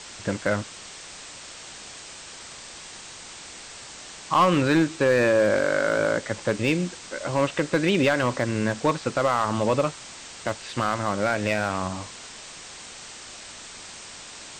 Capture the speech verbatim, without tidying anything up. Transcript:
تلقاه. اه نزلت، آه كان تدريب، هو مش كان تدريب يعني، هو كان كورس تبع مبادرة، مش عارف تسمع عنها ولا لا، اللي هي